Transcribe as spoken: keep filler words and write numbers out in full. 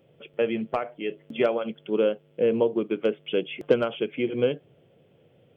pewien pakiet działań, które mogłyby wesprzeć te nasze firmy.